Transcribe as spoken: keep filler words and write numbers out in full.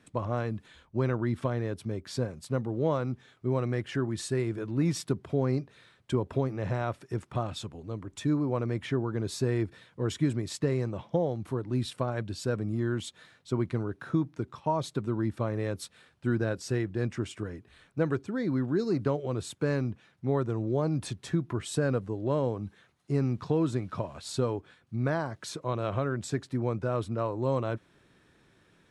behind when a refinance makes sense. Number one, we want to make sure we save at least a point to a point and a half if possible. Number two, we want to make sure we're going to save, or excuse me, stay in the home for at least five to seven years so we can recoup the cost of the refinance through that saved interest rate. Number three, we really don't want to spend more than one to two percent of the loan in closing costs. So max on a one hundred sixty-one thousand dollars loan, I'd